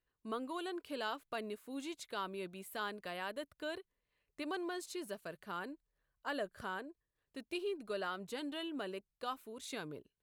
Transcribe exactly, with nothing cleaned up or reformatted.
منگولن خٕلاف پننہِ فوجٕچ کامیٲبی سان قیادت کٔر، تِمن منٛز چھِ ظفر خان، الغ خان تہٕ تہنٛدۍ غلام جنرل ملک کافور شٲمِل۔